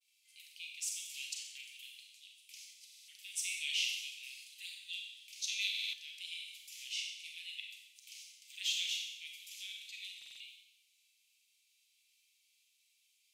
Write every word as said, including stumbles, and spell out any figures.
इनकी किस्मत का झंडा बुलंद हुआ। पटना से आशिक का भाग उदय हुआ। चलिए आपको बताते हैं आशिक के बारे में। वृष राशि आपको बताते चले